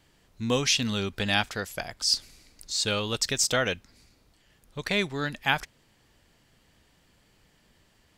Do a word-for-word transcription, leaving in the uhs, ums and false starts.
motion loop in After Effects. So let's get started. Okay, we're in After